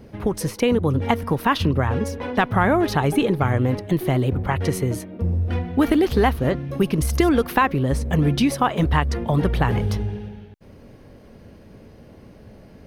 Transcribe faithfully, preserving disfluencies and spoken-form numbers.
support sustainable and ethical fashion brands that prioritize the environment and fair labor practices. With a little effort, we can still look fabulous and reduce our impact on the planet.